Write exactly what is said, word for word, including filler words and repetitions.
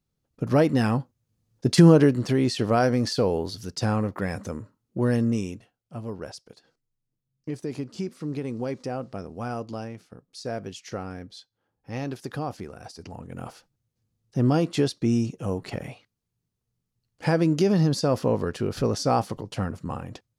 But right now, the two hundred three surviving souls of the town of Grantham were in need of a respite. If they could keep from getting wiped out by the wildlife or savage tribes, and if the coffee lasted long enough, they might just be okay. Having given himself over to a philosophical turn of mind,